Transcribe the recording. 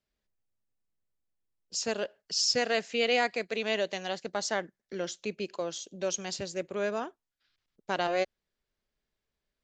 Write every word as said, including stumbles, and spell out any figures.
Se, re- se refiere a que primero tendrás que pasar los típicos dos meses de prueba para ver